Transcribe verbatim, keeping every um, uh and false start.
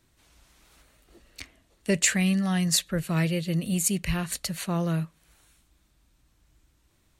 The train lines provided an easy path to follow.